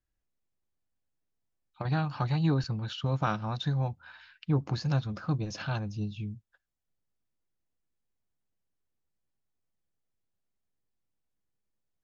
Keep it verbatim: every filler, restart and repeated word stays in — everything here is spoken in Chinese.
好像好像又有什么说法，好像最后又不是那种特别差的结局。